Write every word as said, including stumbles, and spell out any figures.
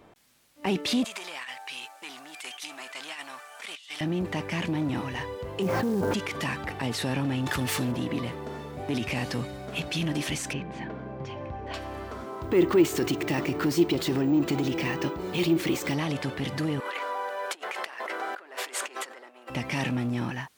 Ai piedi delle Alpi, nel mite clima italiano, cresce la menta carmagnola e solo Tic Tac ha il suo aroma inconfondibile, delicato e pieno di freschezza. Per questo Tic Tac è così piacevolmente delicato e rinfresca l'alito per due ore. Tic Tac, con la freschezza della menta carmagnola.